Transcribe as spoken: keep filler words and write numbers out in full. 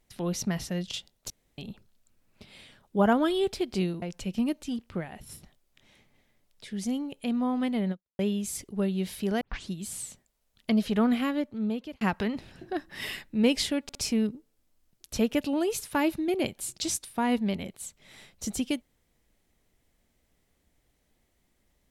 voice message to me. What I want you to do by taking a deep breath, choosing a moment and a place where you feel at peace, and if you don't have it, make it happen. Make sure to take at least five minutes, just five minutes, to take a